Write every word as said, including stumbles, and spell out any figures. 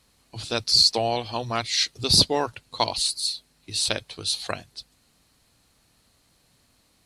of that stall how much the sword costs, he said to his friend.